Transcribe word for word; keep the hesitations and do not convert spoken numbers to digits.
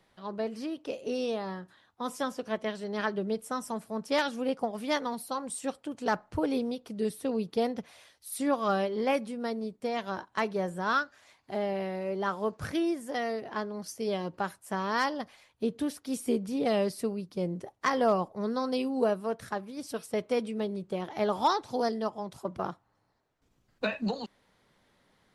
en Belgique et euh, ancien secrétaire général de Médecins sans frontières. Je voulais qu'on revienne ensemble sur toute la polémique de ce week-end sur euh, l'aide humanitaire à Gaza, euh, la reprise euh, annoncée euh, par Tsahal et tout ce qui s'est dit euh, ce week-end. Alors, on en est où à votre avis sur cette aide humanitaire? Elle rentre ou elle ne rentre pas? Ouais, bon.